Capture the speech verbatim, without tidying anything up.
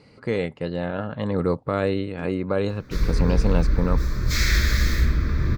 Que, que allá en Europa hay, hay varias aplicaciones en las que uno